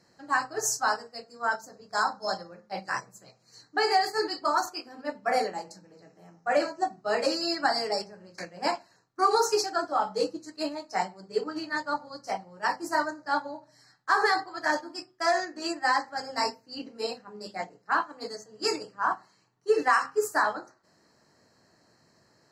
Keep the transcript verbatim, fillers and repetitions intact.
ठाकुर स्वागत करती हूँ आप सभी का बॉलीवुड हेडलाइंस में। भाई दरअसल बिग बॉस के घर में बड़े लड़ाई झगड़े चल रहे हैं, बड़े मतलब बड़े वाले लड़ाई झगड़े चल रहे हैं। प्रोमोस की शक्ल तो आप देख ही चुके हैं, चाहे वो देवोलीना का हो, चाहे वो राखी सावंत का हो। अब मैं आपको बता दूं कि कल देर रात वाले लाइव फीड में हमने क्या देखा। हमने दरअसल ये देखा कि राखी सावंत